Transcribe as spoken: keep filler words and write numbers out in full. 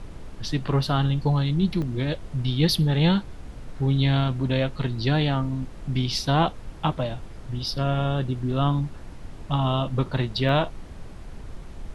Si perusahaan lingkungan ini juga dia sebenarnya punya budaya kerja yang bisa apa ya? Bisa dibilang uh, bekerja